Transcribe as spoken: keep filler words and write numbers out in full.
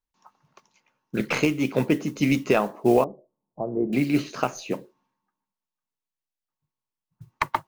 Le crédit compétitivité emploi en est l'illustration.